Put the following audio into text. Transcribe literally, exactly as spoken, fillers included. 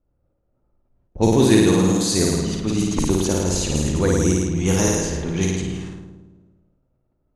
Proposer de renoncer au dispositif d'observation des loyers nuirait à cet objectif.